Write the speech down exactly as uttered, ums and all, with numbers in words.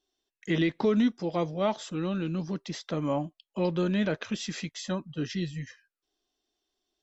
Il est connu pour avoir, selon le Nouveau Testament, ordonné la crucifixion de Jésus.